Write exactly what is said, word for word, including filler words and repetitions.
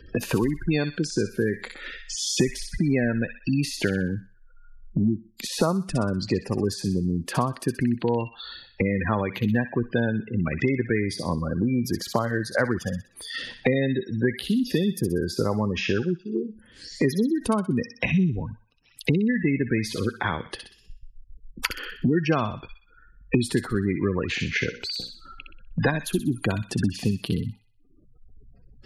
at three p.m. Pacific, six p.m. Eastern, you sometimes get to listen to me talk to people and how I connect with them in my database, online leads, expires, everything. And the key thing to this that I want to share with you is when you're talking to anyone in your database or out, your job is to create relationships. That's what you've got to be thinking.